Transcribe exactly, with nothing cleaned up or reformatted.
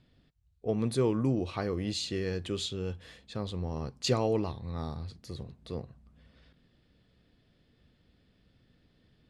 我们只有鹿，还有一些就是像什么郊狼啊这种这种。